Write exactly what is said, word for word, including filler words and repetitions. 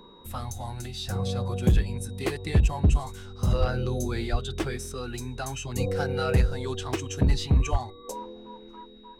泛黄理想，小狗追着影子跌跌撞撞，河岸芦苇摇着褪色铃铛，说你看那里很有长处，春天形状。